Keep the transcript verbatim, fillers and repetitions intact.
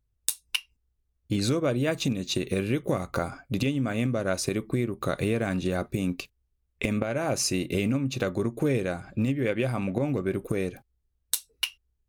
Izooba rya kinekye eriri kwaka riri enyuma y'embaraasi erikwiruka ey'erangi ya pink. Embaraasi eine omukira gurikwera n'ebyoya by'aha mugongo birikwera.